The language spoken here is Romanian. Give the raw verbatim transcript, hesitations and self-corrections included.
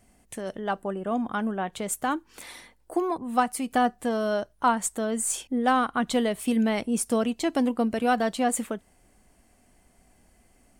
la Polirom anul acesta. Cum v-ați uitat uh, astăzi la acele filme istorice? Pentru că în perioada aceea se fă...